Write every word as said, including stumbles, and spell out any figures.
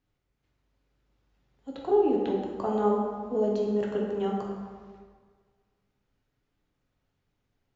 открой ютуб канал владимир грибняк